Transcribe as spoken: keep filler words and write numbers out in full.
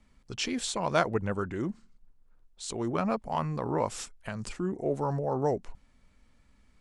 The chief saw that would never do, so he went up on the roof and threw over more rope.